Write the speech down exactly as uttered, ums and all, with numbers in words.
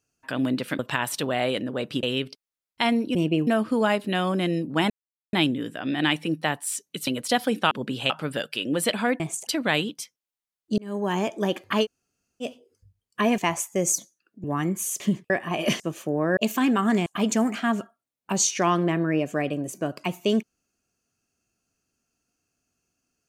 on when different people passed away and the way people behaved. And you maybe know who I've known and when I knew them. And I think that's, it's, it's definitely thoughtful behavior provoking. Was it hard yes. to write? You know what? Like I, it, I have asked this once or I, before. If I'm honest, I don't have a strong memory of writing this book. I think